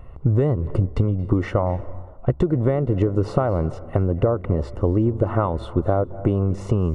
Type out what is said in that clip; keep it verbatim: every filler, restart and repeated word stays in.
Then, continued Bouchon, I took advantage of the silence and the darkness to leave the house without being seen.